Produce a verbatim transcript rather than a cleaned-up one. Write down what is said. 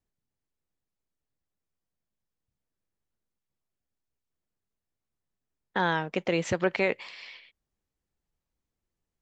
Ah, qué triste, porque